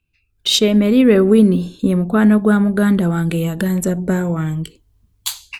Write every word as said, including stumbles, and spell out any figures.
Tushemerirwe Winnie ye mukwano gwa muganda wange eyaganza bba wange.